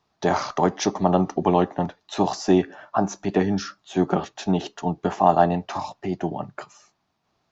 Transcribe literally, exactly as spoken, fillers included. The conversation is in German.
Der deutsche Kommandant Oberleutnant zur See Hans-Peter Hinsch zögerte nicht und befahl einen Torpedoangriff.